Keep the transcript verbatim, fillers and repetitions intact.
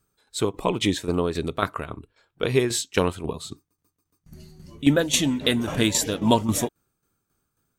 So apologies for the noise in the background, but here's Jonathan Wilson. You mention in the piece that modern football